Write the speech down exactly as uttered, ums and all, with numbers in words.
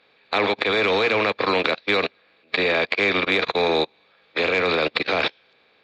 algo que ver o era una prolongación de aquel viejo guerrero del Antigas.